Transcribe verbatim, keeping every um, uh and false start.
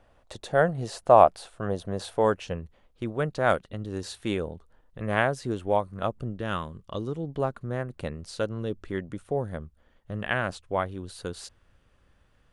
To turn his thoughts from his misfortune, he went out into this field, and as he was walking up and down, a little black mannikin suddenly appeared before him, and asked why he was so sad.